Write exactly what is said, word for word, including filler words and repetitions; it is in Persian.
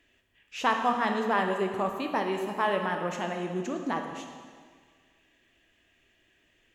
شب‌ها هنوز به اندازه کافی برای سفر من روشنایی وجود نداشت.